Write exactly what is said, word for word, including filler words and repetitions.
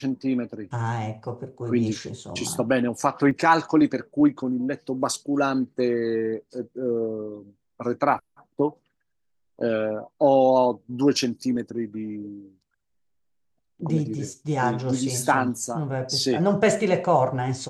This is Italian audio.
centimetri. Ah, ecco, per cui quindi dici, insomma, ci sto bene. Ho fatto i calcoli per cui con il letto basculante eh, eh, retratto eh, ho due centimetri di, di, dire, di, di, agio, di sì, distanza. Non, sì. non pesti le corna, insomma.